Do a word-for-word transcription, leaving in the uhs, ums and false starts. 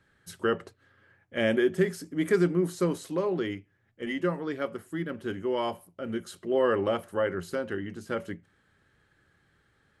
script. And it takes, because it moves so slowly, and you don't really have the freedom to go off and explore left, right, or center. You just have to